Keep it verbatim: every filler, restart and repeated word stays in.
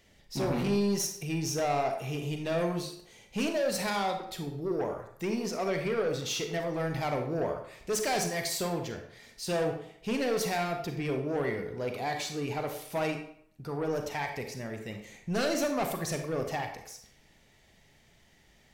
So mm-hmm. he's he's uh he, he knows he knows how to war. These other heroes and shit never learned how to war. This guy's an ex-soldier, so he knows how to be a warrior, like actually how to fight guerrilla tactics and everything. None of these other motherfuckers have guerrilla tactics.